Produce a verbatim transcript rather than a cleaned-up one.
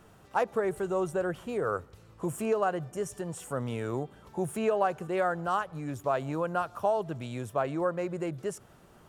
I pray for those that are here who feel at a distance from you, who feel like they are not used by you and not called to be used by you, or maybe they've dis-